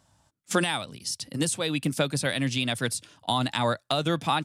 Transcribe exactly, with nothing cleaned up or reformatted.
For now, at least. In this way, we can focus our energy and efforts on our other podcasts.